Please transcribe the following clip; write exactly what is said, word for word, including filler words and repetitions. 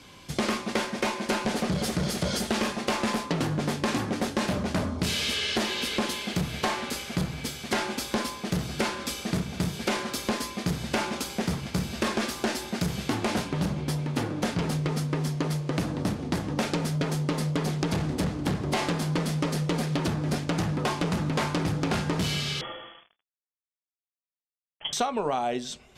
Summarize